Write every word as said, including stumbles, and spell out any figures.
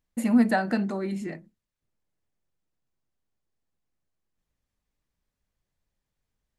情会讲更多一些。